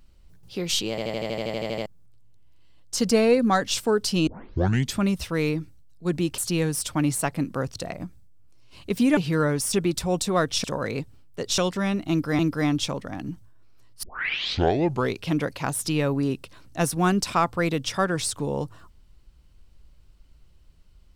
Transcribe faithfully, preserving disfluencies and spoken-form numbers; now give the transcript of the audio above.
Here she is. Today, March fourteenth, twenty twenty-three, would be Castillo's twenty-second birthday. If you don't heroes to be told to our story that children and grand grandchildren celebrate Kendrick Castillo Week as one top-rated charter school